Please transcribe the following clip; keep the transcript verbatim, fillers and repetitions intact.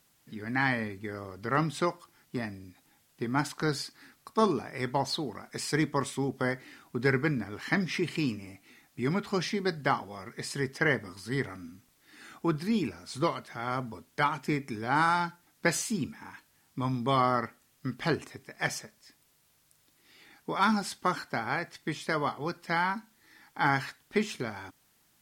يوناي درمسق ين دمسكس قطلة اي باصورة اسري برصوبة ودربنا الخمشي خينة بيومتخشي بالدعور اسري ترابغ زيرا ودريلة صدعتها بدعتت لا بسيمة منبار مبلتة أسد وآهس بختها تبشتا وعوتها اخت بشلا